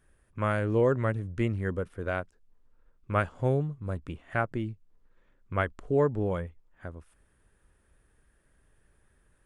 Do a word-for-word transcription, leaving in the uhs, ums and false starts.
My Lord might have been here but for that. My home might be happy. My poor boy have a